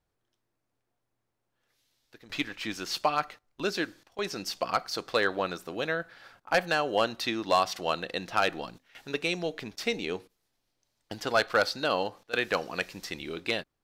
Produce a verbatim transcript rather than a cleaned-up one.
The computer chooses Spock. Lizard poisons Spock, so player one is the winner. I've now won two, lost one, and tied one. And the game will continue until I press no that I don't want to continue again.